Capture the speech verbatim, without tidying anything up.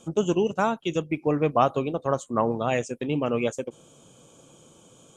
तो जरूर था कि जब भी कॉल पे बात होगी ना थोड़ा सुनाऊंगा, ऐसे तो नहीं मानोगे, ऐसे तो